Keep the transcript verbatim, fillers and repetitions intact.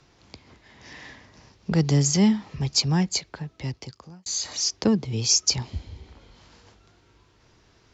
гдз математика пятый класс сто двести